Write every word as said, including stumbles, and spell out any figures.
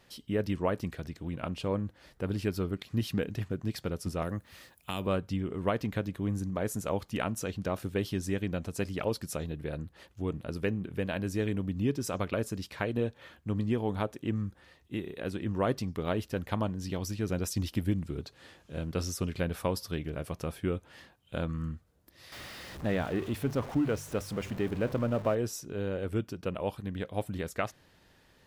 eher die Writing-Kategorien anschauen. Da will ich also wirklich nicht mehr, nicht mehr nichts mehr dazu sagen. Aber die Writing-Kategorien sind meistens auch die Anzeichen dafür, welche Serien dann tatsächlich ausgezeichnet werden wurden. Also wenn wenn eine Serie nominiert ist, aber gleichzeitig keine Nominierung hat im also im Writing-Bereich, dann kann man sich auch sicher sein, dass die nicht gewinnen wird. Ähm, das ist so eine kleine Faustregel einfach dafür. Ähm, naja, ich finde es auch cool, dass dass zum Beispiel David Letterman dabei ist. Äh, er wird dann auch nämlich hoffentlich als Gast